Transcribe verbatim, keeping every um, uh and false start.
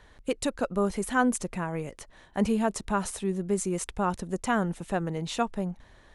It took up both his hands to carry it, and he had to pass through the busiest part of the town for feminine shopping.